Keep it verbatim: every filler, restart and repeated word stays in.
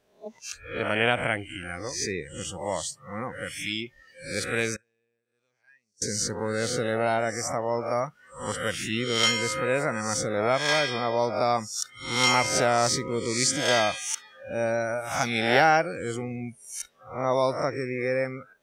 de manera tranquil·la, no? Sí, per supost. Bueno, per fi, després de... sense poder celebrar aquesta volta, doncs per fi, dos anys després, anem a celebrar-la. És una volta, una marxa cicloturística eh, familiar, és un, una volta que diguem